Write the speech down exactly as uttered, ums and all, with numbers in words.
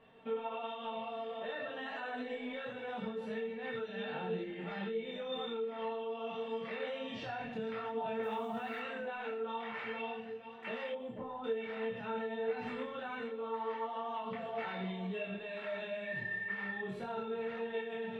ابن علی ابن حسین ابن علی ولی الله ای شرط لا اله الا الله ای فارغ تن رسول الله علی ابن موسی